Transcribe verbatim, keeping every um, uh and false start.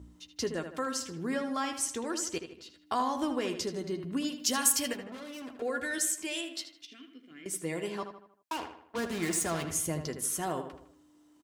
to the first real-life store stage, all the way to the did we just hit a million orders stage, Shopify is there to help out. Whether you're selling scented soap,